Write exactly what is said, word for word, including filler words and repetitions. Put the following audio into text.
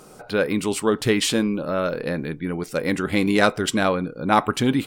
Uh, Angels rotation, uh, and, and you know, with uh, Andrew Heaney out, there's now an, an opportunity